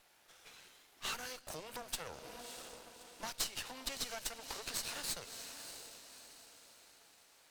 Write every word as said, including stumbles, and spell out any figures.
하나의 공동체로 마치 형제지간처럼 그렇게 살았어요.